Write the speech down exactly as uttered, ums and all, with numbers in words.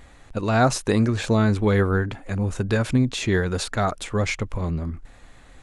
At last the English lines wavered, and with a deafening cheer the Scots rushed upon them.